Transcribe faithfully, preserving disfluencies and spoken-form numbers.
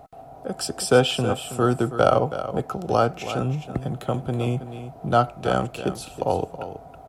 A succession of further Bow, McLachlan and Company knockdown kits followed.